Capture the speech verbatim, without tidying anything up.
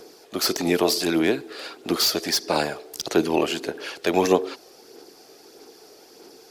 Duch Svätý nerozdeľuje, Duch Svätý spája. A to je dôležité. Tak možno